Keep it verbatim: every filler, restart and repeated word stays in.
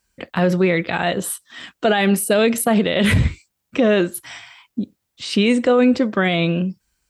I was weird, guys, but I'm so excited because she's going to bring